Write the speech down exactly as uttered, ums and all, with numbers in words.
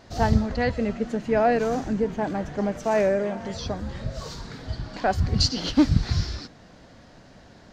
Wir zahlen im Hotel für eine Pizza vier Euro und hier zahlt man eins Komma zwei Euro und das ist schon krass günstig.